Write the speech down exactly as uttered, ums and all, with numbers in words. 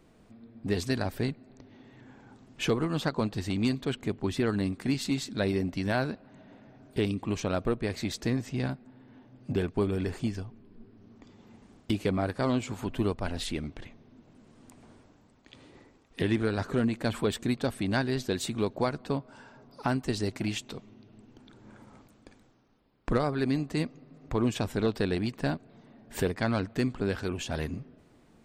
desde la fe sobre unos acontecimientos que pusieron en crisis la identidad e incluso la propia existencia del pueblo elegido y que marcaron su futuro para siempre. El libro de las Crónicas fue escrito a finales del siglo cuarto antes de Cristo, probablemente por un sacerdote levita cercano al templo de Jerusalén.